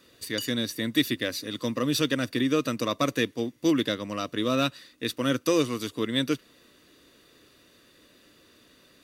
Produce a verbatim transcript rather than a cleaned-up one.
Investigaciones científicas. El compromiso que han adquirido tanto la parte pública como la privada es poner todos los descubrimientos